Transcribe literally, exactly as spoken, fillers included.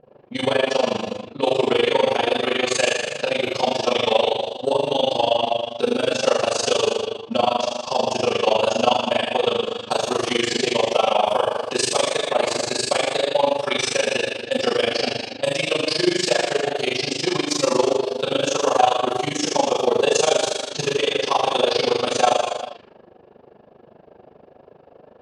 You went on local radio, island radio said that he would come to Donegal. One month on, the minister has still not come to Donegal, has not met with him, has refused to take up that offer, despite the crisis, despite the unprecedented intervention. Indeed, on two separate occasions, two weeks in a row, the Minister for Health refused to come before this House to debate a topical issue with myself.